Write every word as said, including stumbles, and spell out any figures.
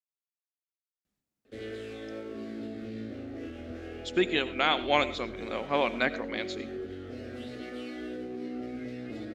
Speaking of not wanting something, though, how about necromancy?